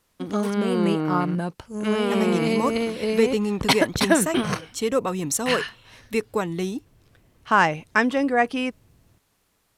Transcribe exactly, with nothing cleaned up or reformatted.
năm hai nghìn hai mươi mốt về tình hình thực hiện chính sách, chế độ bảo hiểm xã hội, việc quản lý. Hi, I'm Jen Gurecki.